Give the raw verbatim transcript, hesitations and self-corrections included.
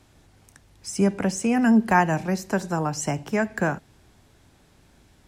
S'hi aprecien encara restes de la séquia que.